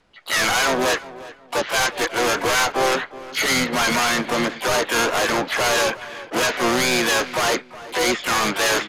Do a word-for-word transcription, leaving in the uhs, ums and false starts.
And I don't let the fact that they're a grappler change my mind from a striker. I don't try to referee their fight based on their